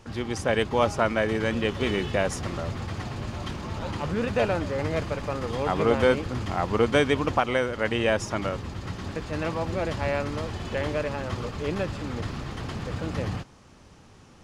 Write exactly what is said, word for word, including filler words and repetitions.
చూపిస్తారు ఎక్కువ వస్తుంది అది ఇది అని చెప్పి చేస్తున్నారు. అభివృద్ధి ఎలా ఉంది జగన్ గారి పరిపాలన? అభివృద్ధి అభివృద్ధి అయితే ఇప్పుడు పర్లేదు, రెడీ చేస్తున్నారు. అంటే చంద్రబాబు గారి హయాంలో జగన్ గారి హయాంలో ఏం నచ్చింది?